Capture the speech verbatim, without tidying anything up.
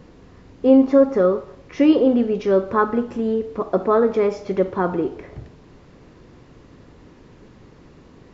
In total, three individuals publicly apologised to the public.